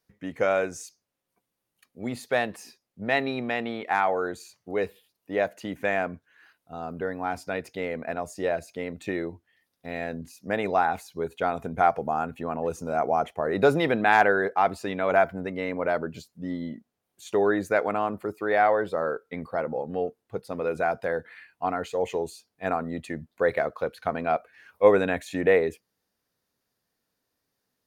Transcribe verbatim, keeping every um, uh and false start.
because we spent many, many hours with the F T fam um, during last night's game, N L C S game two, and many laughs with Jonathan Papelbon. If you want to listen to that watch party, it doesn't even matter. Obviously, you know what happened in the game, whatever. Just the stories that went on for three hours are incredible. And we'll put some of those out there on our socials and on YouTube, breakout clips coming up over the next few days.